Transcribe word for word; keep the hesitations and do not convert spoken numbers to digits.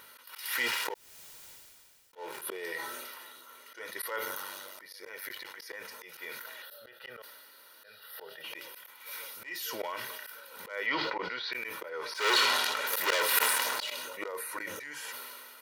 feed of uh, twenty-five percent, fifty percent again, making up for the day. This one, by you producing it by yourself, you have you have reduced